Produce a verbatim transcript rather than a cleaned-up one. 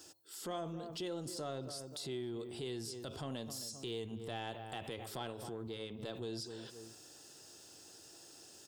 From Jalen Suggs to his opponents in that epic Final Four game that was